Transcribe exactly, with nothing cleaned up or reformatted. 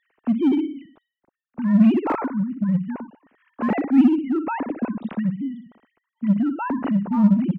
When we argue with myself, I agree to my consequences, and to find them calmly.